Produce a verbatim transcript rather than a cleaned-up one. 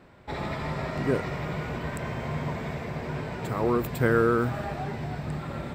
We got Tower of Terror.